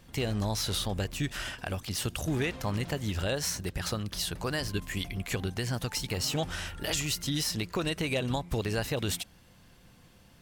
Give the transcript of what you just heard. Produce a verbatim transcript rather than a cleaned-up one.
vingt et un ans se sont battus alors qu'ils se trouvaient en état d'ivresse. Des personnes qui se connaissent depuis une cure de désintoxication. La justice les connaît également pour des affaires de stupéfiants.